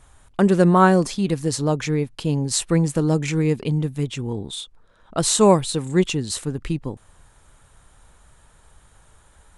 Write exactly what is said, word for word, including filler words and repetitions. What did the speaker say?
Under the mild heat of this luxury of kings springs the luxury of individuals, a source of riches for the people.